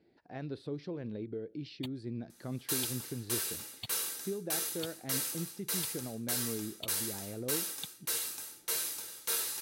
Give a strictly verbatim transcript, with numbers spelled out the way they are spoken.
and the social and labor issues in countries in transition. Field actor and institutional memory of the I L O,